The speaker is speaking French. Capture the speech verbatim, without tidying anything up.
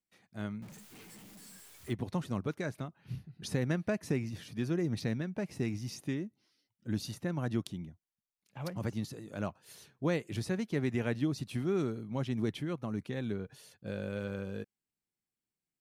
Euh, et pourtant, je suis dans le podcast. Hein. Je savais même pas que ça existait. Je suis désolé, mais je savais même pas que ça existait, le système Radio King. Ah ouais. En fait, une... alors, ouais, je savais qu'il y avait des radios. Si tu veux, moi, j'ai une voiture dans laquelle... Euh,